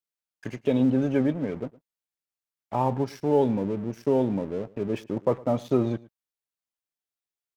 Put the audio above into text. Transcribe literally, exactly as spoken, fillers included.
Çocukken İngilizce bilmiyordum. A, bu şu olmalı, bu şu olmalı ya da, işte, ufaktan sözlük